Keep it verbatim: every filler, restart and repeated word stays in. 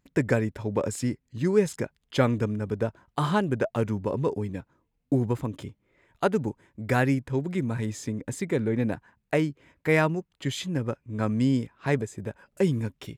ꯇ ꯒꯥꯔꯤ ꯊꯧꯕ ꯑꯁꯤ ꯌꯨ ꯑꯦꯁ ꯀ ꯆꯥꯡꯗꯝꯅꯕꯗ ꯑꯍꯥꯟꯕꯗ ꯑꯔꯨꯕ ꯑꯃ ꯑꯣꯏꯅ ꯎꯕ ꯐꯪꯈꯤ, ꯑꯗꯨꯕꯨ ꯒꯥꯔꯤ ꯊꯧꯕꯒꯤ ꯃꯍꯩꯁꯤꯡ ꯑꯁꯤꯒ ꯂꯣꯏꯅꯅ ꯑꯩ ꯀꯌꯥꯃꯨꯛ ꯆꯨꯁꯤꯟꯅꯕ ꯉꯝꯃꯤ ꯍꯥꯏꯕꯁꯤꯗ ꯑꯩ ꯉꯛꯈꯤ꯫